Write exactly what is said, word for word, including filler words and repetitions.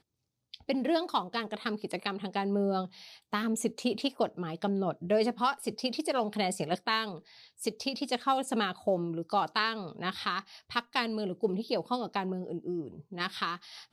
เป็นเรื่องของการกระทำกิจกรรมทางการเมืองตามสิทธิที่กฎหมายกำหนดโดยเฉพาะสิทธิที่จะลงคะแนนเสียงเลือกตั้งสิทธิที่จะเข้าสมาคมหรือก่อตั้งนะคะพรรคการเมืองหรือกลุ่มที่เกี่ยวข้องกับการเมืองอื่นๆนะคะ